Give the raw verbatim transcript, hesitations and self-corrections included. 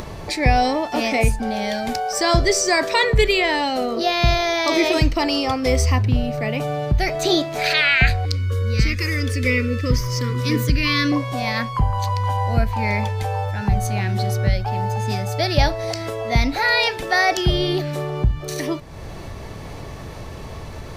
True. Okay. It's new. So this is our pun video. Yay! Hope you're feeling punny on this happy Friday. thirteenth. Ha! Yeah. Check out our Instagram. We post some. Instagram, yeah. Or if you're from Instagram, just barely came to see this video, then hi everybody.